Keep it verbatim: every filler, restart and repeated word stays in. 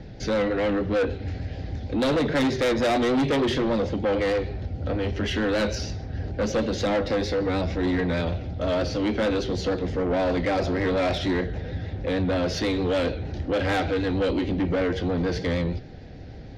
So whatever, but nothing crazy stands out. I mean, we think we should have won the football game. I mean, for sure, that's that's left a sour taste in our mouth for a year now. Uh, so we've had this one circle for a while. The guys were here last year, and uh, seeing what what happened and what we can do better to win this game.